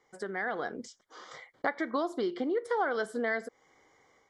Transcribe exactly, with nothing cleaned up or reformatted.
of Maryland. Doctor Goolsby, can you tell our listeners